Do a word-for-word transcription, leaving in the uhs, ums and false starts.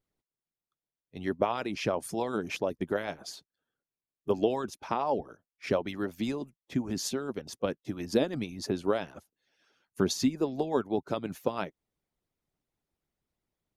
and your body shall flourish like the grass. The Lord's power shall be revealed to his servants, but to his enemies his wrath. For see, the Lord will come in fire.